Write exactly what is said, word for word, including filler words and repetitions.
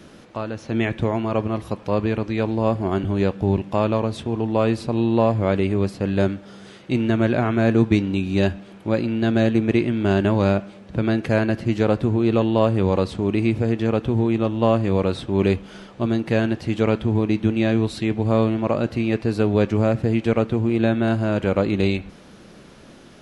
قال سمعت عمر بن الخطاب رضي الله عنه يقول قال رسول الله صلى الله عليه وسلم إنما الأعمال بالنية وإنما لامرئ ما نوى فمن كانت هجرته إلى الله ورسوله فهجرته إلى الله ورسوله ومن كانت هجرته لدنيا يصيبها وامرأة يتزوجها فهجرته إلى ما هاجر إليه.